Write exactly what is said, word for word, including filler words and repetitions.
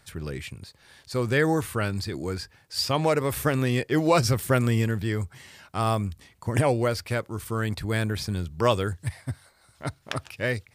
relations. So they were friends. It was somewhat of a friendly, it was a friendly interview. Um, Cornel West kept referring to Anderson as brother. Okay.